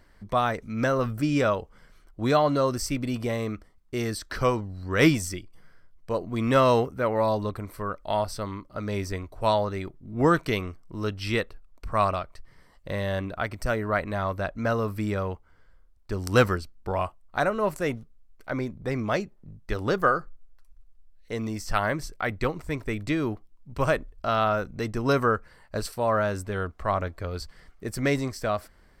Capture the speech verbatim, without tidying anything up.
by Melavio. We all know the C B D game is crazy, but we know that we're all looking for awesome, amazing, quality, working, legit product. And I can tell you right now that Melavio delivers, bruh. I don't know if they, I mean, they might deliver in these times. I don't think they do, but uh, they deliver as far as their product goes. It's amazing stuff.